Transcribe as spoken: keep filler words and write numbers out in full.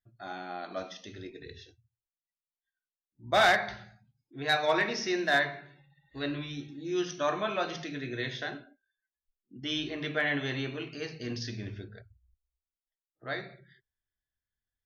uh, logistic regression. But we have already seen that when we use normal logistic regression, the independent variable is insignificant, right?